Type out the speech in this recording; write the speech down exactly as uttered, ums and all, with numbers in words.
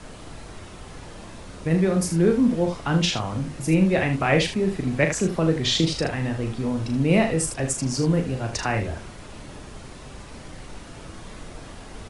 Wenn wir uns Löwenbruch anschauen, sehen wir ein Beispiel für die wechselvolle Geschichte einer Region, die mehr ist als die Summe ihrer Teile.